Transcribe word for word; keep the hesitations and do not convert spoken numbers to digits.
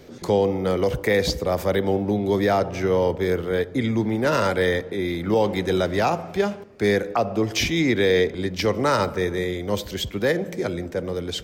Con l'orchestra faremo un lungo viaggio per illuminare i luoghi della Via Appia, per addolcire le giornate dei nostri studenti all'interno delle scuole